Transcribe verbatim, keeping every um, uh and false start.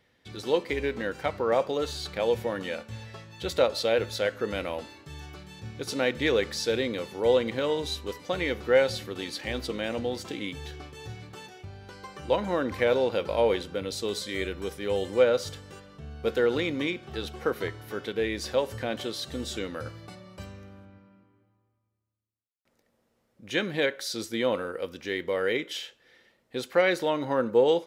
is located near Copperopolis, California, just outside of Sacramento. It's an idyllic setting of rolling hills with plenty of grass for these handsome animals to eat. Longhorn cattle have always been associated with the Old West, but their lean meat is perfect for today's health-conscious consumer. Jim Hicks is the owner of the J Bar H. His prize Longhorn bull